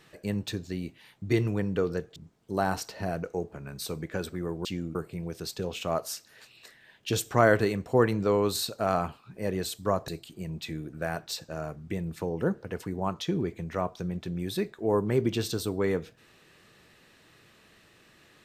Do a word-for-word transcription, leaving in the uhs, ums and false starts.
into the bin window that last had open. And so because we were working with the still shots just prior to importing those, uh, Arius brought it into that uh, bin folder. But if we want to, we can drop them into music, or maybe just as a way of